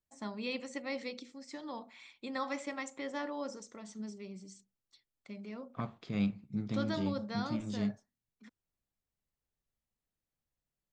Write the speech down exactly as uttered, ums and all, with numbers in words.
ação. E aí você vai ver que funcionou. E não vai ser mais pesaroso as próximas vezes, entendeu? Ok, Toda entendi, entendi. mudança